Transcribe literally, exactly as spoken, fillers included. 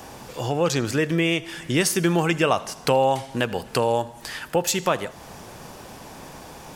hovořím s lidmi, jestli by mohli dělat to nebo to. Po případě